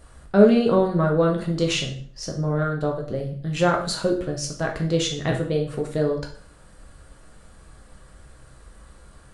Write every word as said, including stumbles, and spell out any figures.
"Only on my one condition," said Morin doggedly, and Jacques was hopeless of that condition ever being fulfilled.